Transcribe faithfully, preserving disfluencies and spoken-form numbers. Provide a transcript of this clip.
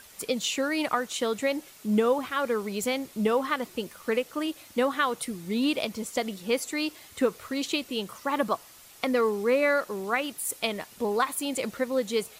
to ensuring our children know how to reason, know how to think critically, know how to read and to study history, to appreciate the incredible and the rare rights and blessings and privileges